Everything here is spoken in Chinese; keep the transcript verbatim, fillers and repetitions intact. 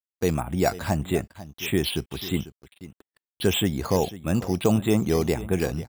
被玛利亚看见，却是不信。这事以后，门徒中间有两个人